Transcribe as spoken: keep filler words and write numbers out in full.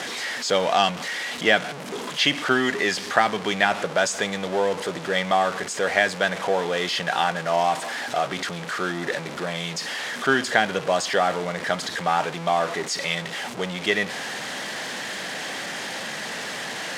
So um, yeah, cheap crude is probably not the best thing in the world for the grain markets. There has been a correlation on and off uh, between crude and the grains. Crude's kind of the bus driver when it comes to commodity markets, and when you get in